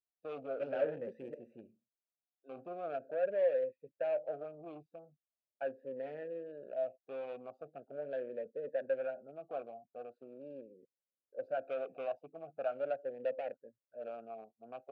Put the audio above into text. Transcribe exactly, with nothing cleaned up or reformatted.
Sí, yo En la uno, sí, sí, sí. lo último que me acuerdo es que está Owen Wilson. Al final, este, no sé, están como en la biblioteca, de verdad, no me acuerdo, pero sí, o sea, quedé, quedé así como esperando la segunda parte, pero no, no me acuerdo.